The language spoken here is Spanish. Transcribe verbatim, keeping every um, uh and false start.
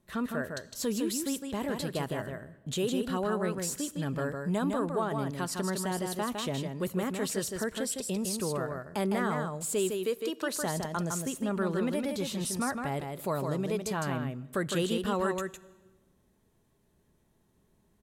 Comfort, so you, so you sleep, sleep better, better together. together. J D Power ranks Sleep Number number one in customer satisfaction with mattresses purchased in-store. And now, save fifty percent on the Sleep Number Limited Edition Smart Bed for a limited time. For J D Power